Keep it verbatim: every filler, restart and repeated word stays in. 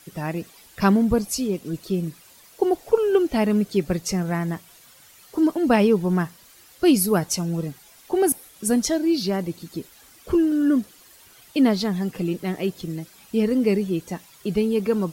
tare kamun barci ya ɗauke ni, kuma kullum tare muke barcin rana, kuma in ba yau ba ma bai zuwa can wurin. Kuma zancen rijiya da kike, kullum ina jan hankalin ɗan aikin nan ya ringa rihe ta idan ya gama